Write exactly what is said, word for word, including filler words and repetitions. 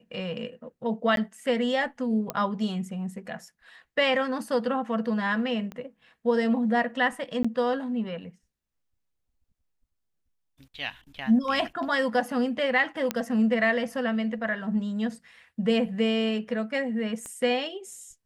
eh, o cuál sería tu audiencia en ese caso. Pero nosotros afortunadamente podemos dar clase en todos los niveles. Ya, ya No es entiendo. como educación integral, que educación integral es solamente para los niños desde, creo que desde seis